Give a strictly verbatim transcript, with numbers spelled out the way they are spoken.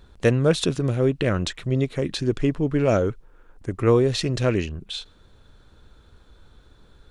Then most of them hurried down to communicate to the people below the glorious intelligence.